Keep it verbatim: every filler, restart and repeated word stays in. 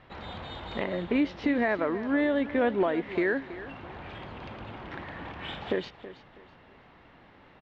And these two have a really good life here. There's, there's